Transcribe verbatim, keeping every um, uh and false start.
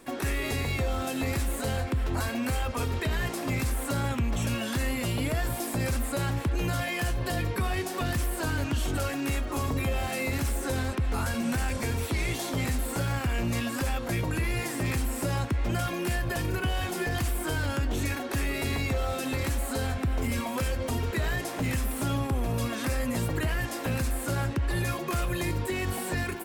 Ее лица, она по пятницам, чужие сердца. Но я такой пацан, что не пугается. Она как хищница, нельзя приблизиться. Но мне так нравятся черты ее лица. И в эту пятницу уже не спрятаться. Любовь летит в сердце.